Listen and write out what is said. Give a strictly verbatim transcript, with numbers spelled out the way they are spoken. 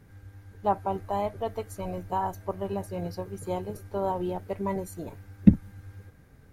La falta de protecciones dadas por relaciones oficiales todavía permanecían.